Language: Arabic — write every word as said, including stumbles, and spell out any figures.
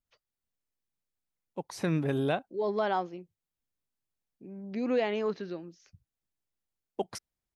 اقسم بالله. والله العظيم. بيقولوا يعني ايه اوتوزومز.